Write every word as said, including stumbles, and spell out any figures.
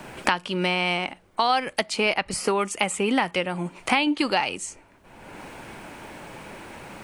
ताकि मैं और अच्छे एपिसोड्स ऐसे ही लाते रहूं। Thank you guys.